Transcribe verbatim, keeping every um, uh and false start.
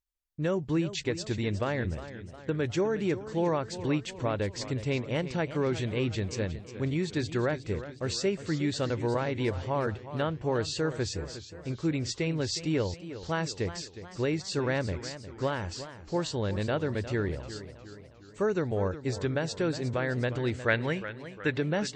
No bleach gets to the environment. The majority of Clorox bleach products contain anti-corrosion agents and, when used as directed, are safe for use on a variety of hard, non-porous surfaces, including stainless steel, plastics, glazed ceramics, glass, porcelain and other materials. Furthermore, is Domestos environmentally friendly? The Domestos